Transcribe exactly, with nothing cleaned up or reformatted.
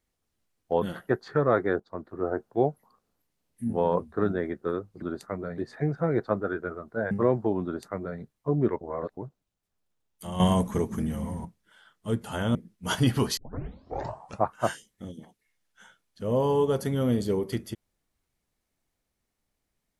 네. 어떻게 치열하게 전투를 했고, 뭐 음, 그런 얘기들이 상당히 생생하게 전달이 되는데 음. 그런 부분들이 상당히 흥미롭고 하더라고요. 아, 그렇군요. 아, 다양 많이 보시. 어, 저 같은 경우는 이제 오티티